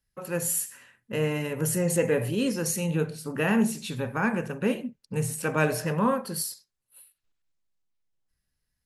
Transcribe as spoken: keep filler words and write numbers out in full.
outras, é, você recebe aviso assim de outros lugares se tiver vaga também? Nesses trabalhos remotos?